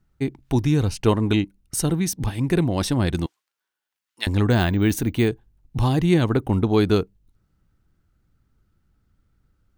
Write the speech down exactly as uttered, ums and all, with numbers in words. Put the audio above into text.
പുതിയ റെസ്റ്റോറന്റിൽ സർവീസ് ഭയങ്കര മോശമായിരുന്നു. ഞങ്ങളുടെ ആനിവേഴ്സറിക്ക് ഭാര്യയെ അവിടെ കൊണ്ടുപോയത്